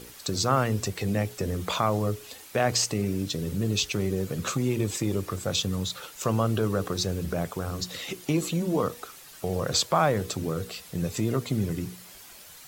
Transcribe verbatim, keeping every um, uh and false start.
It's designed to connect and empower backstage and administrative and creative theater professionals from underrepresented backgrounds. If you work or aspire to work in the theater community,